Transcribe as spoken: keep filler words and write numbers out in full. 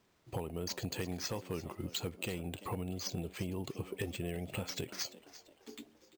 Polymers containing sulfone groups have gained prominence in the field of engineering plastics.